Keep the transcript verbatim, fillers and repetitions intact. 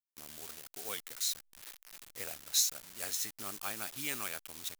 murhia kuin oikeassa elämässä. Ja sitten ne on aina hienoja tuommoisia